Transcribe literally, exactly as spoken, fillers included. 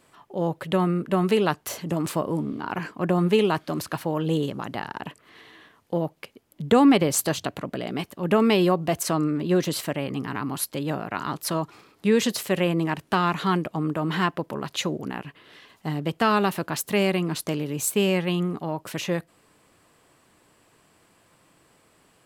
Och de, de vill att de får ungar. Och de vill att de ska få leva där. Och de är det största problemet. Och de är jobbet som djurskyddsföreningarna måste göra. Alltså djurskyddsföreningar tar hand om de här populationer. Betalar för kastrering och sterilisering och försöker